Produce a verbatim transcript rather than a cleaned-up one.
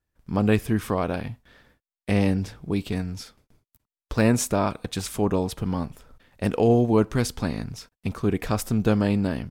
Monday through Friday, and weekends. Plans start at just four dollars per month, and all WordPress plans include a custom domain name